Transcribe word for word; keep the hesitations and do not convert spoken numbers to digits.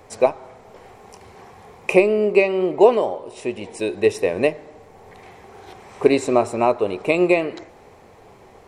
ですか？権限後の手術でしたよね。クリスマスの後に権限